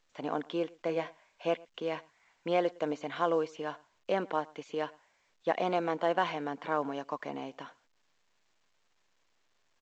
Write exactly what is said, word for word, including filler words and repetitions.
Ne on kilttejä, herkkiä, miellyttämisen haluisia, empaattisia ja enemmän tai vähemmän traumoja kokeneita.